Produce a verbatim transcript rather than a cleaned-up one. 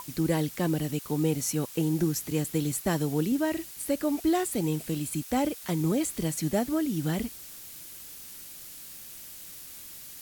Cultural Cámara de Comercio e Industrias del Estado Bolívar se complacen en felicitar a nuestra ciudad Bolívar